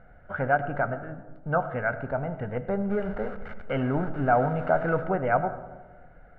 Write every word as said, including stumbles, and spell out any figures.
jerárquicamente, no jerárquicamente dependiente, el, la única que lo puede